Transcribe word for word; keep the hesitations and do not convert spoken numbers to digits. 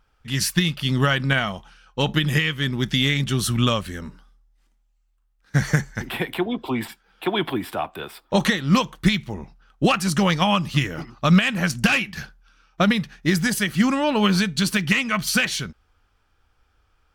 is thinking right now, up in heaven with the angels who love him. can, can we please, can we please stop this? Okay, look, people, what is going on here? A man has died. I mean, is this a funeral or is it just a gang obsession?